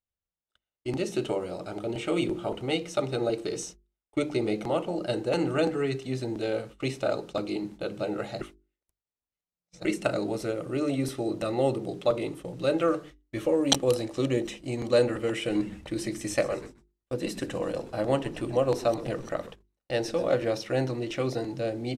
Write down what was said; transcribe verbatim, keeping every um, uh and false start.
In this tutorial, I'm going to show you how to make something like this. Quickly make a model and then render it using the Freestyle plugin that Blender has. Freestyle was a really useful downloadable plugin for Blender before it was included in Blender version two sixty-seven. For this tutorial, I wanted to model some aircraft, and so I've just randomly chosen the